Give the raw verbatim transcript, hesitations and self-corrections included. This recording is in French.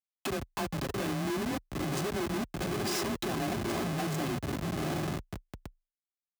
Abdelhamid, zéro huit cent quarante à Zalou.